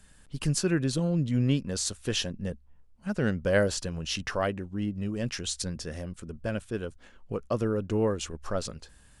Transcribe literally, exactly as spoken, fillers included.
He considered his own uniqueness sufficient, and it rather embarrassed him when she tried to read new interests into him for the benefit of what other adorers were present.